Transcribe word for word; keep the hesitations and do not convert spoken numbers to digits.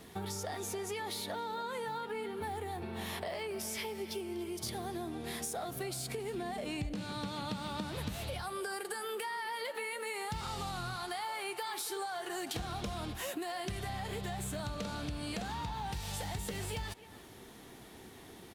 Sensiz yaşayabilmərəm ey sevgili canım, saf eşkimə inan. Yandırdın qəlbimi aman ey qaşları kaman, məni dərdə salan ya. Sensiz yaş